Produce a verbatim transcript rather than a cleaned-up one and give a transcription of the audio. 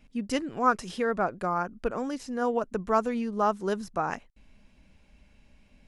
You didn't want to hear about God, but only to know what the brother you love lives by.